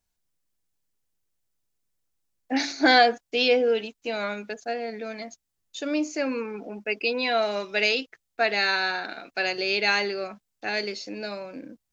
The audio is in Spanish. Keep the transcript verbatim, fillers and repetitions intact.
Ajá, sí, es durísimo empezar el lunes. Yo me hice un, un pequeño break para, para leer algo. Estaba leyendo un,